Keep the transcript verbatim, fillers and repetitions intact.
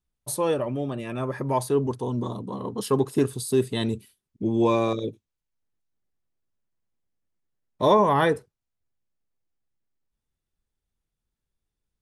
عصاير عموما يعني انا بحب عصير البرتقال، ب- ب- بشربه كتير في الصيف يعني. و اه عادي.